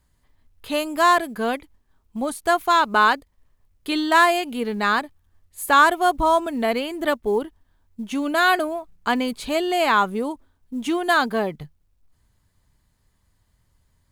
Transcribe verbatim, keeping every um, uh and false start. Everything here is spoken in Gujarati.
ખેંગારગઢ, મુસ્તફાબાદ, કિલ્લાએ ગિરનાર, સાર્વભૌમ નરેન્દ્રપુર, જૂનાણું અને છેલ્લે આવ્યું જૂનાગઢ.